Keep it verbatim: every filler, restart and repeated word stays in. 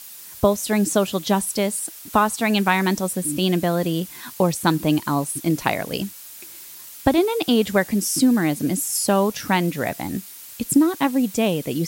bolstering social justice, fostering environmental sustainability, or something else entirely. But in an age where consumerism is so trend-driven, it's not every day that you